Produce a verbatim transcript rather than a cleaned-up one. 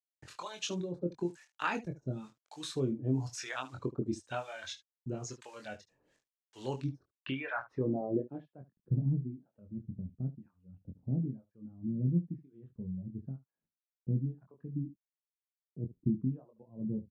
v konečnom dôsledku aj tak sa ku svojim emóciám ako keby staváš, dá sa povedať, logicky, racionálne, až tak kvázi, a teraz nechcem tam špatne, ale až tak kvázi racionálne, lebo ty si vieš povedať, že sa od nej ako keby odstúpiš, alebo, alebo